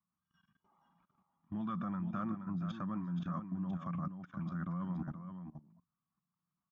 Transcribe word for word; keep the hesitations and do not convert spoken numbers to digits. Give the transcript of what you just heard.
Molt de tant en tant ens deixaven menjar un ou ferrat, que ens agradava molt.